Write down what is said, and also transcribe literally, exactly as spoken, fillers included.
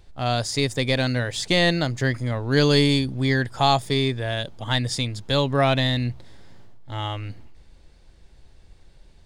uh, see if they get under our skin. I'm drinking a really weird coffee that behind the scenes Bill brought in. Um,